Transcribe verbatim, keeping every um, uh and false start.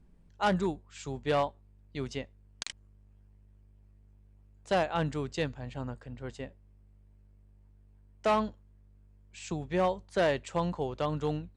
按住鼠标右键，再按住键盘上的 Ctrl 键。当鼠标在窗口当中